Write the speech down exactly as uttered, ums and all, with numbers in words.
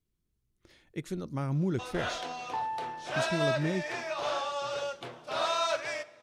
Ik vind dat maar een moeilijk vers. Misschien wel het meest...